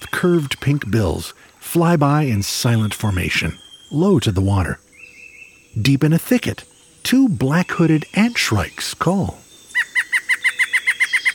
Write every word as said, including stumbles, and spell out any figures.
curved pink bills fly by in silent formation, low to the water. Deep in a thicket, two black-hooded ant shrikes call.